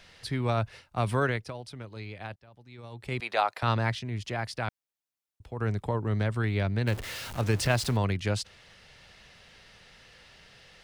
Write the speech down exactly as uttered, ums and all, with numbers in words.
to uh, a verdict ultimately at W O K B dot com, Action News Jax dot com. Reporter in the courtroom every uh, minute of the testimony. Just